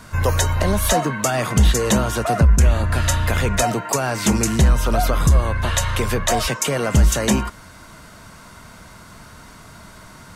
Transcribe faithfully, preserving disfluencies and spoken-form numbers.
Topo. Ela sai do bairro cheirosa, toda broca, carregando quase um milhão só na sua roupa. Quem vê pensa que ela vai sair